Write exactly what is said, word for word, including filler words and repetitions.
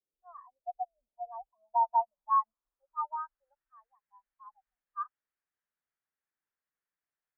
ค่ะอันนี้ก็เป็นหนึ่งไฮไลท์ของโรงแรมเราเหมือนกันไม่ทราบว่าคุณลูกค้าอยากจะทานแบบไหนคะ